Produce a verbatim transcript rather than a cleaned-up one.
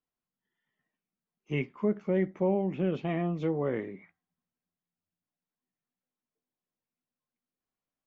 He quickly pulled his hands away.